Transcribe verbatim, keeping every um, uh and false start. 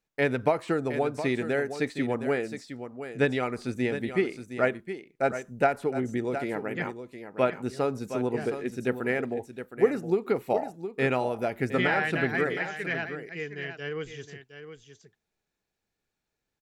and the Bucks are in the and one the seed and they're at sixty-one wins, sixty-one wins, then Giannis is the M V P, is the right? M V P, that's, right? That's what that's, we'd be looking at right now. At but right the Suns, it's but a little yeah, bit, it's, it's a different animal. It's a different Where does Luka fall does Luka in all of that? Because the yeah, maps have been great. That was just a